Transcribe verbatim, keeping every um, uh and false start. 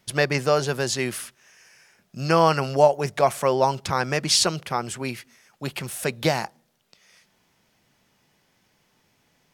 Maybe those of us who've known and walked with God for a long time, maybe sometimes we we can forget